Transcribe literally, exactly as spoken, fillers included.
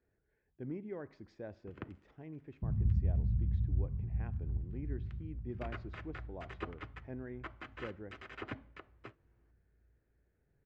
The meteoric success of a tiny fish market in Seattle speaks to what can happen when leaders heed the advice of Swiss philosopher Henry Frederick